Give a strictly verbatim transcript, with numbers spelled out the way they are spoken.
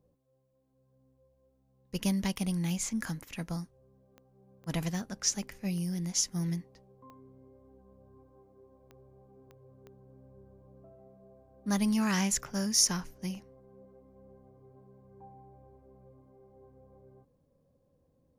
Begin by getting nice and comfortable, whatever that looks like for you in this moment. Letting your eyes close softly.